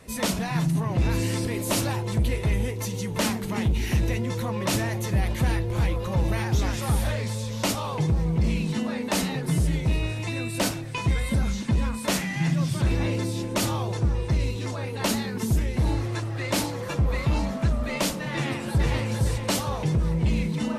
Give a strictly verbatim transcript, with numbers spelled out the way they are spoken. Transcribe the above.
bathroom, bitch slap, you getting hit till you act right. Then you coming back to that crack pipe called rap life. H O E, you ain't the M C. Use a, use a, use a, use a H O E, you ain't the M C. The big, the big, the big names. H O E, you